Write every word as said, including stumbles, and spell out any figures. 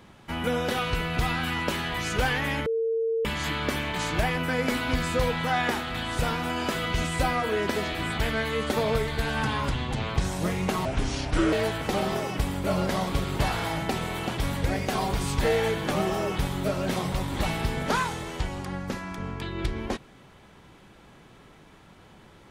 Blood on the fire, slang, slang made me so proud. Son, I'm so sorry, this is memories for you now. Rain on the scarecrow, blood on the fire. Rain on the scarecrow, blood on the fire.